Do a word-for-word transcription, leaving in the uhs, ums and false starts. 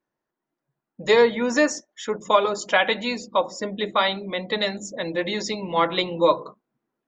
Their uses should follow strategies of simplifying maintenance and reducing modeling work.